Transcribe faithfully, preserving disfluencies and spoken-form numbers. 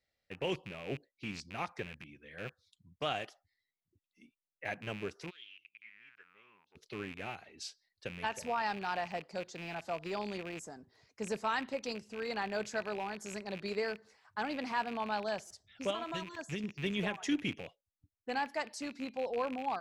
They both know he's not going to be there, but at number three, you need the names of three guys to make That's that why happen. I'm not a head coach in the N F L. The only reason. Because if I'm picking three and I know Trevor Lawrence isn't going to be there, I don't even have him on my list. He's well, not on my then, list. Then, then you have two people. Then I've got two people or more.